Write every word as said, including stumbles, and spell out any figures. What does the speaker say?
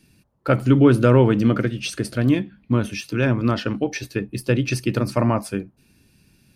Как в любой здоровой демократической стране, мы осуществляем в нашем обществе исторические трансформации.